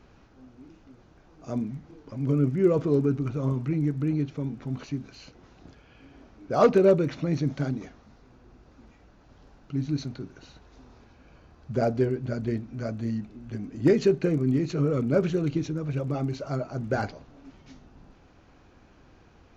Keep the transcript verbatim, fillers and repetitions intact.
I'm, I'm going to veer off a little bit because I want to bring it, bring it from, from Chassidus. The Alter Rebbe explains in Tanya, please listen to this, that the that the that the the Yetzer Tov and Yetzer Hara, Nefesh Elokis and Nefesh Abamis are at battle.